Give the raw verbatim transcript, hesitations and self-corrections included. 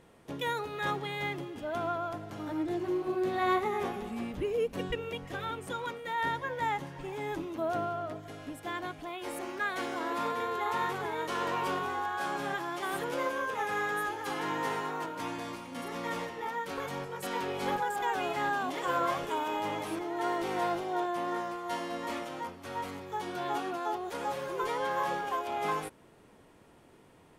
Down my window, under the moonlight, baby, keeping me calm so I never let him go. He's got a place in my heart. So never let him go. With my stereo, my stereo.